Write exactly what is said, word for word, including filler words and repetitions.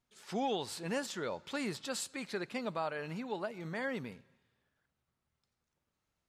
Fools in Israel, please just speak to the king about it and he will let you marry me.